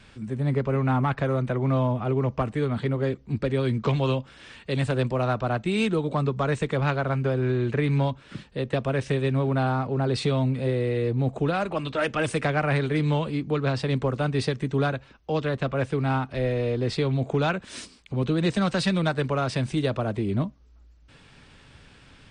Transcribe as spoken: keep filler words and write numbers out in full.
Te tienen que poner una máscara durante algunos algunos partidos, imagino que un periodo incómodo en esta temporada para ti. Luego, cuando parece que vas agarrando el ritmo, eh, te aparece de nuevo una, una lesión eh, muscular. Cuando otra vez parece que agarras el ritmo y vuelves a ser importante y ser titular, otra vez te aparece una eh, lesión muscular. Como tú bien dices, no está siendo una temporada sencilla para ti, ¿no?